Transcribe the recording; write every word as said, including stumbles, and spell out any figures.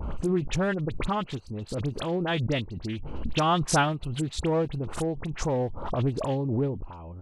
the return of the consciousness of his own identity, John Silence was restored to the full control of his own willpower.